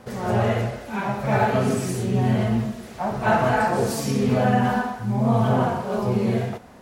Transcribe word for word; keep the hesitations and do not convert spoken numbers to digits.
ale aká je synem, a tak posílená mohla Tobě